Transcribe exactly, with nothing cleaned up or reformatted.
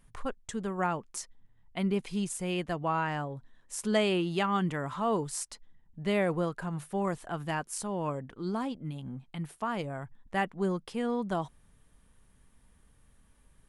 put to the rout, and if he say the while, slay yonder host, there will come forth of that sword lightning and fire that will kill the